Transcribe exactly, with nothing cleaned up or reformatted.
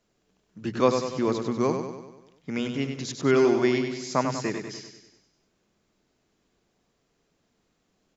Because he was frugal, he maintained to squirrel away some savings.